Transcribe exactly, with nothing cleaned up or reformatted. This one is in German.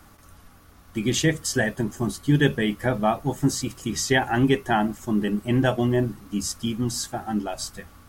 Die Geschäftsleitung von Studebaker war offensichtlich sehr angetan von den Änderungen, die Stevens veranlasste.